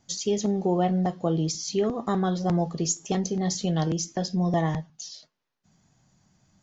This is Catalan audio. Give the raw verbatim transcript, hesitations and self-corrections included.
Si és un govern de coalició amb els democristians i nacionalistes moderats.